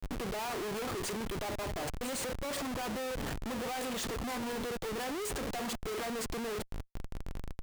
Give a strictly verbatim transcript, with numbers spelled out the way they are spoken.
туда уехать или туда попасть. Если в прошлом году мы говорили, что к нам не идут программисты, потому что программисты